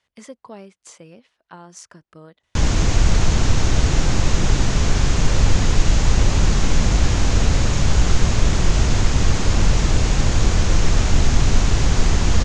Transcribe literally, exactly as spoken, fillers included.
Is it quite safe? Asked Cuthbert.